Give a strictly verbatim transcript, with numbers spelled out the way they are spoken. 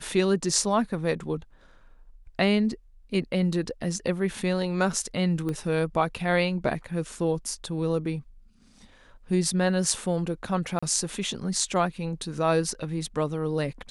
feel a dislike of Edward, and it ended as every feeling must end with her by carrying back her thoughts to Willoughby, whose manners formed a contrast sufficiently striking to those of his brother-elect.